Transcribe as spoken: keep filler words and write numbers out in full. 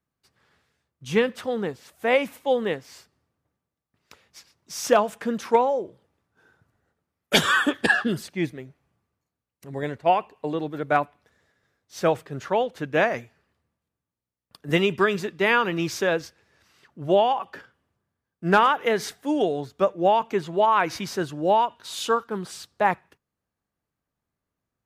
gentleness, faithfulness, self-control. Excuse me. And we're going to talk a little bit about self-control today. And then he brings it down and he says, walk not as fools, but walk as wise. He says, walk circumspect.